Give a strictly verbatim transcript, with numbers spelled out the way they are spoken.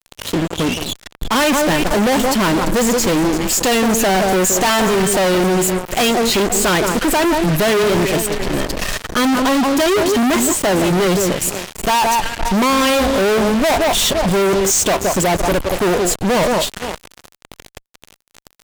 I spent a lot of time visiting stone circles, standing stones, ancient sites, because I'm very interested in it. And I don't necessarily notice that my watch will stop because I've got a quartz watch.